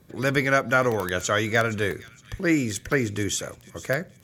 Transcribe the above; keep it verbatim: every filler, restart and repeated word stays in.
living it up dot org. That's all you got to do. Please, please do so, okay?